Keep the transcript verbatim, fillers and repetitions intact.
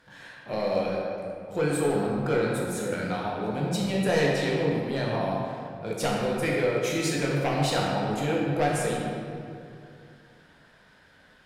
呃，或者说我们个人主持人啊，我们今天在节目里面哈，呃讲的这个趋势跟方向啊，我觉得无关谁赢。